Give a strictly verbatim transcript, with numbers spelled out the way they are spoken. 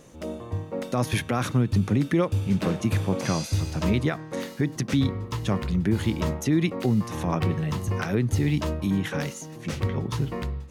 Das besprechen wir heute im Politbüro, im Politik-Podcast von Tamedia. Heute dabei Jacqueline Büchi in Zürich und Fabian Renz auch in Zürich. Ich heiße Philipp Loser.